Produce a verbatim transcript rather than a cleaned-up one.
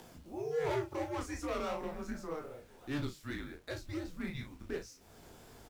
Promosi suara, promosi suara. Industri S B S Radio, the best.